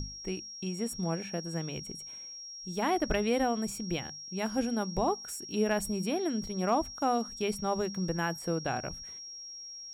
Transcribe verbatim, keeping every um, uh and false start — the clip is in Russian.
Ты изи сможешь это заметить. Я это проверила на себе. Я хожу на бокс, и раз в неделю на тренировках есть новые комбинации ударов.